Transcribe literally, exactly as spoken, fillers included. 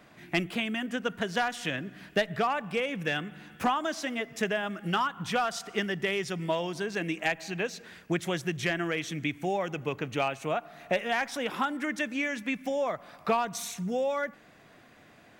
and came into the possession that God gave them, promising it to them not just in the days of Moses and the Exodus, which was the generation before the book of Joshua. Actually, hundreds of years before, God swore